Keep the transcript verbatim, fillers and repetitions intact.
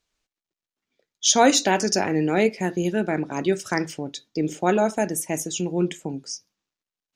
Scheu startete eine neue Karriere beim Radio Frankfurt, dem Vorläufer des Hessischen Rundfunks.